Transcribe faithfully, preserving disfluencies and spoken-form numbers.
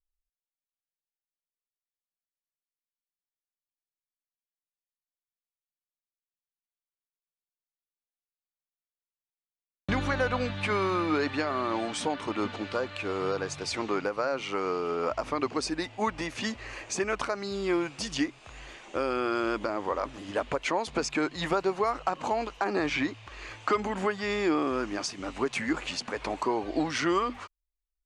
Voilà donc euh, eh bien, au centre de Pontac, euh, à la station de lavage, euh, afin de procéder au défi. C'est notre ami euh, Didier. Euh, ben voilà, il n'a pas de chance parce qu'il va devoir apprendre à nager. Comme vous le voyez, euh, eh bien, c'est ma voiture qui se prête encore au jeu.